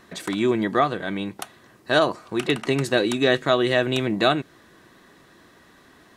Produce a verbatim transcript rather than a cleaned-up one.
It's for you and your brother. I mean, hell, we did things that you guys probably haven't even done.